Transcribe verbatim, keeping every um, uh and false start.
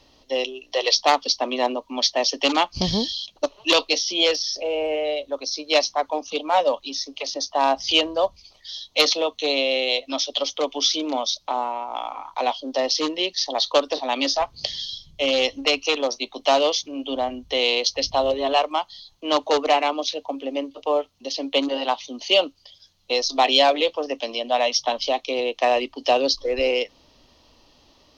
del, del staff está mirando cómo está ese tema. Uh-huh. Lo, lo que sí es, eh, lo que sí ya está confirmado y sí que se está haciendo es lo que nosotros propusimos a, a la Junta de Síndics, a las Cortes, a la mesa, eh, de que los diputados durante este estado de alarma no cobráramos el complemento por desempeño de la función. Es variable, pues dependiendo a la distancia que cada diputado esté de